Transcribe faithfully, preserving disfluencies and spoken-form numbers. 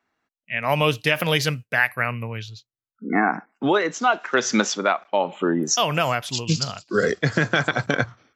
And almost definitely some background noises. Yeah. Well, it's not Christmas without Paul Frees. Oh, no, absolutely not. Right.